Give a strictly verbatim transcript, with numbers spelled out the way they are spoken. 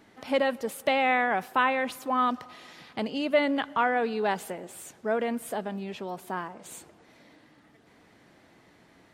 pit of despair, a fire swamp, and even R O U S's, rodents of unusual size.